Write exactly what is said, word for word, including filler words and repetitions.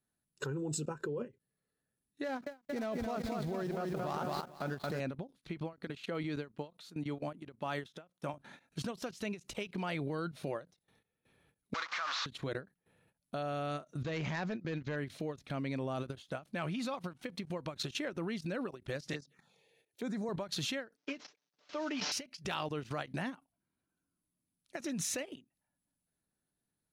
kind of wanted to back away. Yeah, you know, you plus know, he's worried about the bot. Understandable. If people aren't going to show you their books and you want you to buy your stuff, don't. There's no such thing as take my word for it. When it comes to Twitter, uh, they haven't been very forthcoming in a lot of their stuff. Now, he's offered fifty-four bucks a share. The reason they're really pissed is fifty-four bucks a share. It's thirty-six dollars right now. That's insane.